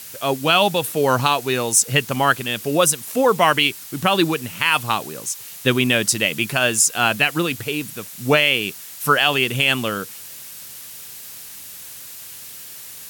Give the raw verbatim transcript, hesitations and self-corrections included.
uh, well before Hot Wheels hit the market. And if it wasn't for Barbie, we probably wouldn't have Hot Wheels that we know today, because uh, that really paved the way for Elliott Handler.